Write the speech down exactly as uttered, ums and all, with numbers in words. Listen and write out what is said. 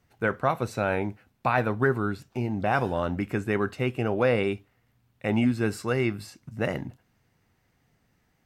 They're prophesying by the rivers in Babylon because they were taken away and used as slaves then.